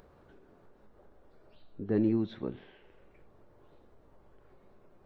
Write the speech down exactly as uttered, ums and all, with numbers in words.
than usual.